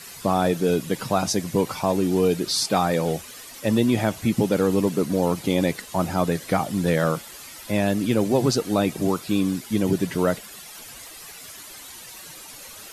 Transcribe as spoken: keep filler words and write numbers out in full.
by the, the classic book Hollywood style. And then you have people that are a little bit more organic on how they've gotten there. And, you know, what was it like working, you know, with the direct